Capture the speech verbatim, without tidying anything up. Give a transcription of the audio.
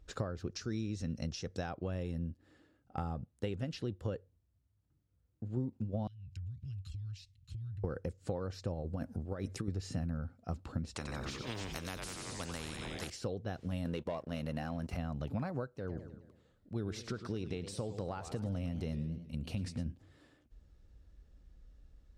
cars with trees and, and ship that way. And um, they eventually put Route One, the Route One corridor at Forrestal went right through the center of Princeton, actually. And that's when they, they sold that land. They bought land in Allentown. Like when I worked there, we were strictly, they'd sold the last of the land in, in Kingston.